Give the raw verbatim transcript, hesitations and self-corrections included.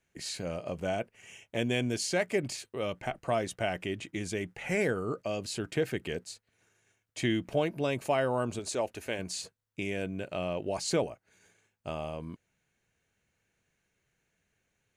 uh, of that. And then the second uh, pa- prize package is a pair of certificates to Point Blank Firearms and Self-Defense in uh, Wasilla. Um,